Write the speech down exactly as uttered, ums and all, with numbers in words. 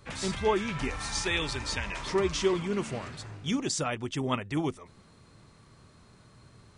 employee gifts, sales incentives, trade show uniforms. You decide what you want to do with them.